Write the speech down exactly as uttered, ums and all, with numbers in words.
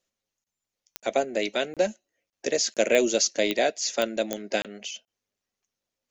A banda i banda, tres carreus escairats fan de muntants.